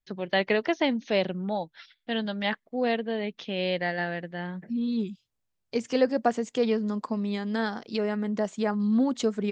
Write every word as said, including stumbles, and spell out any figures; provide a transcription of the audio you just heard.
soportar. Creo que se enfermó, pero no me acuerdo de qué era, la verdad. Sí. Es que lo que pasa es que ellos no comían nada y obviamente hacía mucho frío.